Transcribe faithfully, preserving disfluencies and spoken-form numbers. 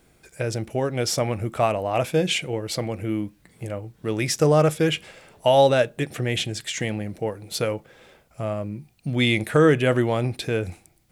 as important as someone who caught a lot of fish or someone who, you know, released a lot of fish. All that information is extremely important. So um, we encourage everyone to